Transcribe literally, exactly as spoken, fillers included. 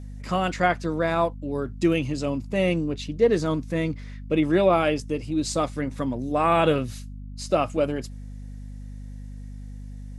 contractor route or doing his own thing, which he did his own thing, but he realized that he was suffering from a lot of stuff, whether it's